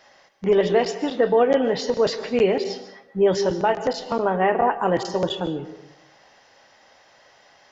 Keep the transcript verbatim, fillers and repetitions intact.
Ni les bèsties devoren les seves cries, ni els salvatges fan la guerra a les seves famílies.